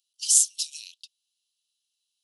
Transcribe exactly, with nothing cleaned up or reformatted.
Listen to that.